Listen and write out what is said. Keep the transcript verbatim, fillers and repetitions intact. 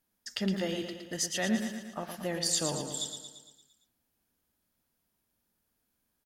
conveyed the strength of their souls.